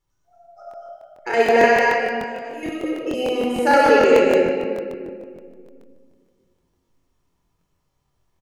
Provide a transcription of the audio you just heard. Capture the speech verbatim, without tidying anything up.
I like you in San Miguel.